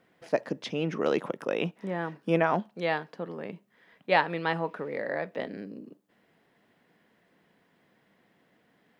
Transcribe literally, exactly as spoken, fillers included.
that could change really quickly. Yeah. You know? Yeah, totally. Yeah, I mean, my whole career, I've been